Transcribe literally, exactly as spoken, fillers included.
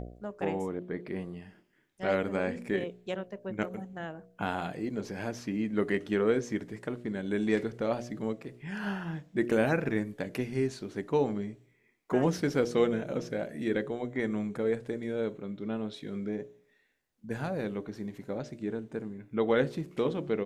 ¿no crees? Pobre pequeña. La Ay, no, verdad es que viste, ya no te cuento no, más nada. ay, no seas así. Lo que quiero decirte es que al final del día tú estabas así como que, "Ah, declarar renta, ¿qué es eso? ¿Se come? ¿Cómo Ay, se sazona?" O sea, y era como que nunca habías tenido de pronto una noción de, deja de lo que significaba siquiera el término. Lo cual es chistoso, pero